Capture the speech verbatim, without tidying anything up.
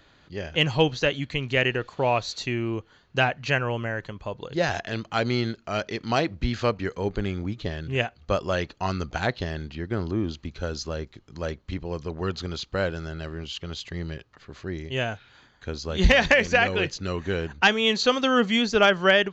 Yeah. In hopes that you can get it across to that general American public. Yeah, and I mean, uh, it might beef up your opening weekend. Yeah. But like on the back end, you're gonna lose because like like people, the word's gonna spread, and then everyone's just gonna stream it for free. Yeah. Because like yeah, exactly, it's no good. I mean, some of the reviews that I've read